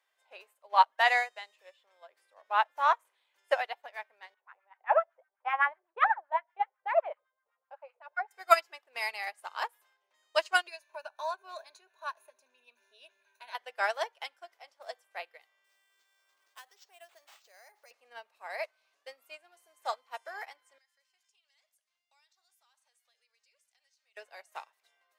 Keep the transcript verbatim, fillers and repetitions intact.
tastes a lot better than traditional like store-bought sauce. So I definitely recommend trying that out. And yeah, let's get started. Okay, so first we're going to make the marinara sauce. What you want to do is pour the olive oil into a pot set to medium heat and add the garlic and cook until it's fragrant. Add the tomatoes and stir, breaking them apart. Then season with some salt and pepper and simmer for fifteen minutes or until the sauce has slightly reduced and the tomatoes are soft.